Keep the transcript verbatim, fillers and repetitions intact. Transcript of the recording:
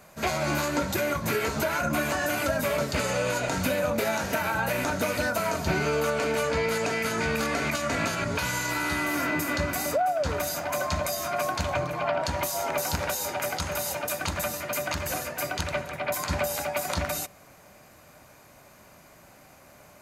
Non quiero quitarme de noche, quiero viajar en barcos de vapor.